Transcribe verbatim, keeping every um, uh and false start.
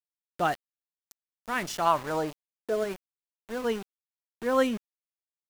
But Brian Shaw really, really, really, really